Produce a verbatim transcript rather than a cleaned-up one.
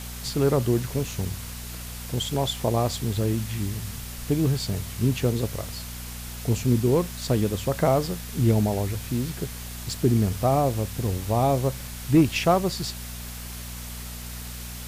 acelerador de consumo. Então, se nós falássemos aí de período recente, vinte anos atrás, o consumidor saía da sua casa, ia a uma loja física, experimentava, provava, deixava-se